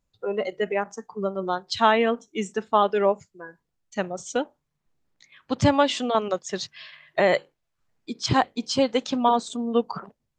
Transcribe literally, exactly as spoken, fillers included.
böyle edebiyatta kullanılan child is the father of man teması. Bu tema şunu anlatır. Ee, içe, içerideki masumluk,